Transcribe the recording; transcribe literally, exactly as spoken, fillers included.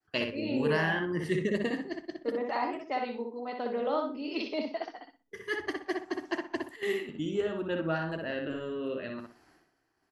kayak Iya, kuburan. tugas akhir cari buku metodologi. Iya bener banget, aduh emang